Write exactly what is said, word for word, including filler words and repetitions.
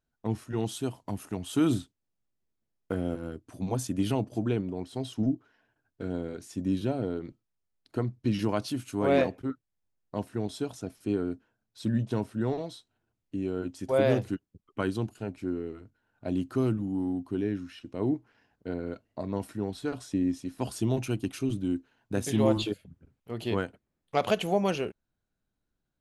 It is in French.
influenceur, influenceuse, euh, pour moi, c'est déjà un problème dans le sens où euh, c'est déjà euh, comme péjoratif, tu vois. Il y a un Ouais, peu influenceur, ça fait euh, celui qui influence. Et euh, tu sais très bien ouais, que, par exemple, rien que euh, à l'école ou au collège ou je sais pas où, euh, un influenceur, c'est c'est forcément, tu vois, quelque chose de de d'assez mauvais. péjoratif. Ok. Ouais. Après, tu vois, moi, je,